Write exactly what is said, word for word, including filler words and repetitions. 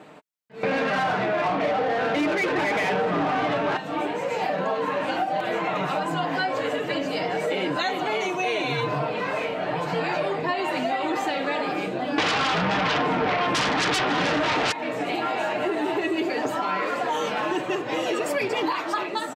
Are you freezing again? Oh, it's not photos of videos. That's really weird. We're all posing, we're all so ready. Is this what you do in actions?